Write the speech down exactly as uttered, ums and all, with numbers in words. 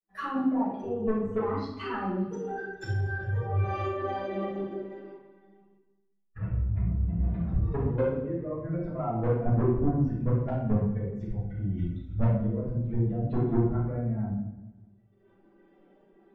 com.au slash Thaiวันนี้เราก็จะมาลดอายุผู้สิทธิเลือกตั้งลงเป็นสิบหกปีรองนายกรัฐมนตรีย้ำจุดยืนพรรคแรงงาน